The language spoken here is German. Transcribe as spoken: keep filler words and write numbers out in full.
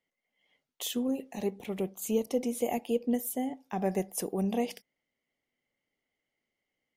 Joule reproduzierte diese Ergebnisse, aber wird zu Unrecht